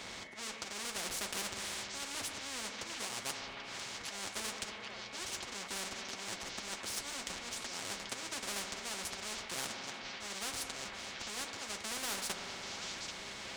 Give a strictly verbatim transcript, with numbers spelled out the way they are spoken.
Viikkari-liveissäkin. Tämä on musta niin kuvaava. Eli uskontotyöt ja syntyhuslaajat eivät ole tavallista rohkeaa, päinvastoin. He jakavat monansa